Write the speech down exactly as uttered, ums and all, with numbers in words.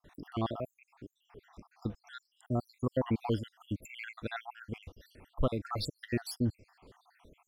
Uh, play aggressive.